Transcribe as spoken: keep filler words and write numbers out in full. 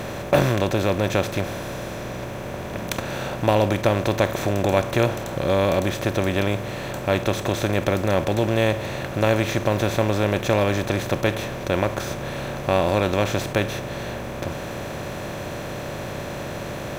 do tej zadnej časti. Malo by tam to tak fungovať, aby ste to videli, aj to skosenie predné a podobne. Najvyšší pancér samozrejme čela väži tristopäť, to je max, a hore dvestošesťdesiatpäť.